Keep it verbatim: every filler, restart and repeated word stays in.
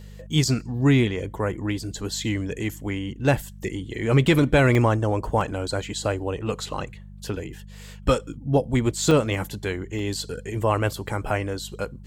isn't really a great reason to assume that if we left the E U, I mean, given bearing in mind no one quite knows, as you say, what it looks like to leave. But what we would certainly have to do is uh, environmental campaigners, uh,